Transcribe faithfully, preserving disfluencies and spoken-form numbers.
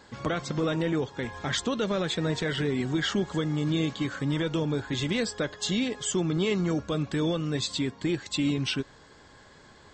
Праца была нялёгкай. А што давалася найцяжэй? Вышукванне нейкіх невядомых звестак ці сумненне ў пантэоннасці тых ці іншых?